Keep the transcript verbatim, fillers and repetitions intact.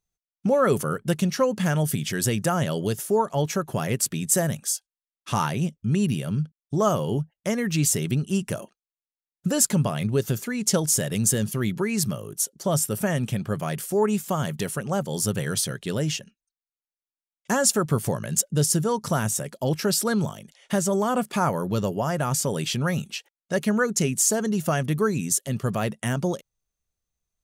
Moreover, the control panel features a dial with four ultra-quiet speed settings: high, medium, low, energy-saving eco. This combined with the three tilt settings and three breeze modes, plus the fan can provide forty-five different levels of air circulation. As for performance, the Seville Classic Ultra Slimline has a lot of power with a wide oscillation range that can rotate seventy-five degrees and provide ample